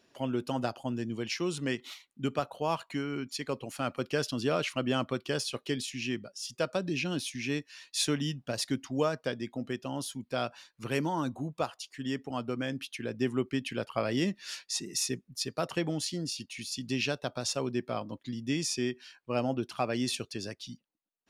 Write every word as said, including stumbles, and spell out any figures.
prendre le temps d'apprendre des nouvelles choses, mais de pas croire que, tu sais, quand on fait un podcast, on se dit « Ah, je ferais bien un podcast sur quel sujet ?» Bah, si tu n'as pas déjà un sujet solide parce que toi, tu as des compétences ou tu as vraiment un goût particulier pour un domaine, puis tu l'as développé, tu l'as travaillé, c'est, c'est, c'est pas très bon signe si, tu, si déjà tu n'as pas ça au départ. Donc, l'idée, c'est vraiment de travailler sur tes acquis.